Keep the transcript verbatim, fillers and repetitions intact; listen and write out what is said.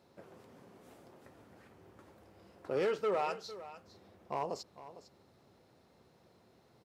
So here's the rods. All the